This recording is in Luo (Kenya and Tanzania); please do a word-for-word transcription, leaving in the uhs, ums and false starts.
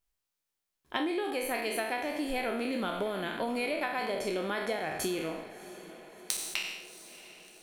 Amilo Gesa Gesa kata kihero Milly Mabona ong'ere kaka jatelo ma jaratiro.